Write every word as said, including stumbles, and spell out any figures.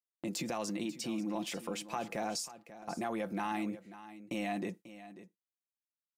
In two thousand eighteen, we launched our first podcast. Uh, now we have nine, and it and it